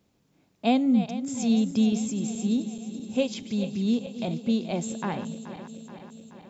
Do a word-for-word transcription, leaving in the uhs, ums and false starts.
N C D C C, H P B and P S I.